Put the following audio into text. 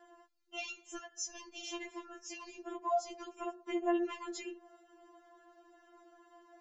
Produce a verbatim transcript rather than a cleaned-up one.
Games spendisce le formazioni in proposito fatte dal manager.